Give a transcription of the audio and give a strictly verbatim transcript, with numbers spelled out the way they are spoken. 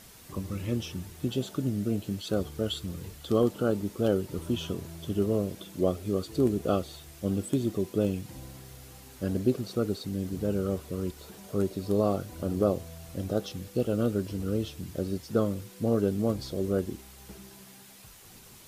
comprehension, he just couldn't bring himself personally to outright declare it official to the world while he was still with us on the physical plane. And the Beatles' legacy may be better off for it, for it is alive and well, and touching yet another generation as it's done more than once already.